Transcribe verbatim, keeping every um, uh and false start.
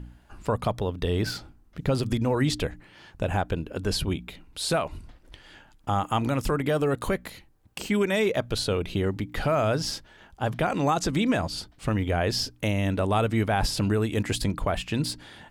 for a couple of days because of the nor'easter that happened this week. So uh, I'm going to throw together a quick Q and A episode here because I've gotten lots of emails from you guys, and a lot of you have asked some really interesting questions.